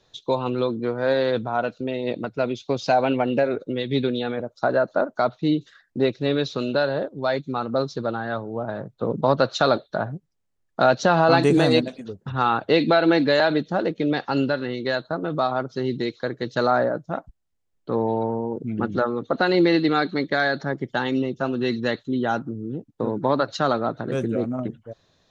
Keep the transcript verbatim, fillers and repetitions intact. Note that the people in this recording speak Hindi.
इसको हम लोग जो है भारत में, मतलब इसको सेवन वंडर में भी दुनिया में रखा जाता है। और काफी देखने में सुंदर है, वाइट मार्बल से बनाया हुआ है, तो बहुत अच्छा लगता है। अच्छा, हाँ हालांकि देखा मैं है, मैंने एक, भी देखा। हाँ एक बार मैं गया भी था, लेकिन मैं अंदर नहीं गया था, मैं बाहर से ही देख करके चला आया था। तो हम्म। मतलब पता नहीं मेरे दिमाग में क्या आया था कि टाइम नहीं था, मुझे एग्जैक्टली exactly याद नहीं है, तो बहुत अच्छा लगा था अरे लेकिन देख जाना के।